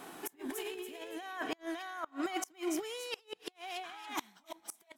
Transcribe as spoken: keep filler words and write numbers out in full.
Makes me weak. Your love, your love makes me weak. Yeah.